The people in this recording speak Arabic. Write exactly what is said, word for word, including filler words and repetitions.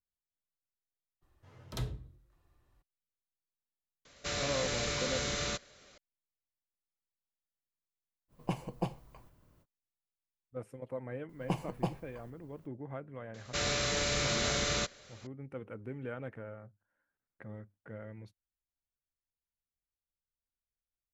بس ما طب ما ين- ما ينفع في فيفا يعملوا برضه وجوه عدل يعني حتى المفروض انت بتقدم لي انا ك ك كمست...